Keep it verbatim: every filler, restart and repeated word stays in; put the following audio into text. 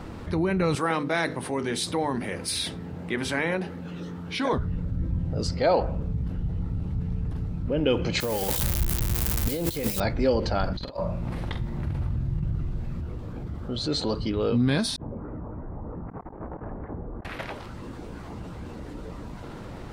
The windows round back before this storm hits. Give us a hand? Sure. Let's go. Window patrol. Me and Kenny, like the old times. Who's this looky Lou? Miss?